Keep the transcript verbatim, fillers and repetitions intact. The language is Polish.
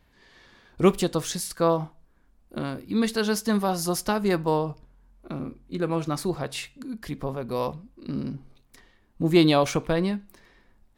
Róbcie to wszystko i myślę, że z tym was zostawię, bo ile można słuchać creepowego mówienia o Chopinie.